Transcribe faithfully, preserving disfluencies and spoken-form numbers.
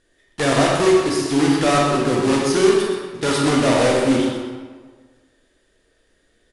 Der Radweg ist so stark unterwurzelt, dass man darauf nicht